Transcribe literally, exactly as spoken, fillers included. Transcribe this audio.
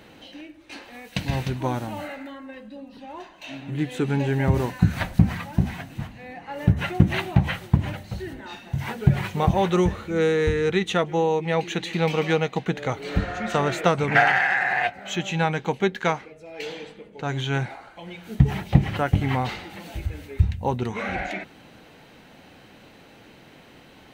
Nowy baran. Mamy dużo. W lipcu będzie miał rok. Ale w ciągu roku, to trzy nawet. Ma odruch y, rycia, bo miał przed chwilą robione kopytka. Całe stado miał przycinane kopytka. Także taki ma odruch.